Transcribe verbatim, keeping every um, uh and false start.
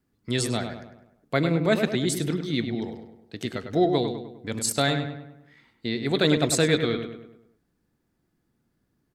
Не знаю. Помимо Баффета есть и другие гуру, такие как Богл, Бернстайн. И, и вот они там советуют